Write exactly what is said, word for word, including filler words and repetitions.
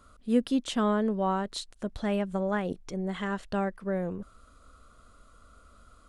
Yuki-chan watched the play of the light in the half-dark room.